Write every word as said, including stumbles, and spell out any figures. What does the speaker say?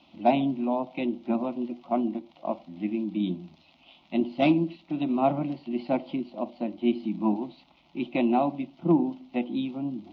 blind law can govern the conduct of living beings. And thanks to the marvelous researches of Sir J C Bose, it can now be proved that even